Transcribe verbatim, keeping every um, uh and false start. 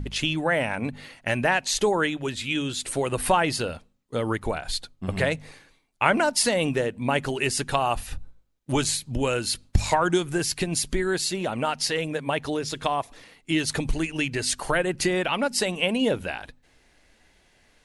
which he ran, and that story was used for the FISA uh, request, okay? Mm-hmm. I'm not saying that Michael Isikoff was was part of this conspiracy. I'm not saying that Michael Isikoff is completely discredited. I'm not saying any of that.